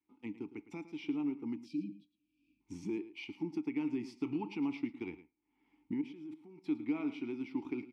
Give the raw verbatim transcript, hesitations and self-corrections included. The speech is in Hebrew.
האינטרפרטציה שלנו את המציאות, זה שפונקציית הגל זה הסתברות שמשהו יקרה. אם יש איזה פונקציות גל של איזשהו חלק